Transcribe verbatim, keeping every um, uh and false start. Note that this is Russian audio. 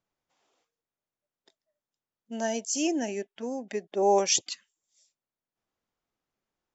найди на ютубе дождь